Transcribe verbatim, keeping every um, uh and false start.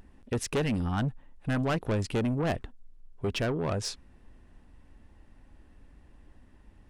It's getting on, and I'm likewise getting wet, which I was.